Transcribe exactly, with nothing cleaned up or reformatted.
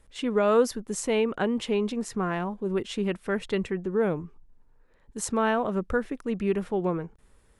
She rose with the same unchanging smile with which she had first entered the room, the smile of a perfectly beautiful woman.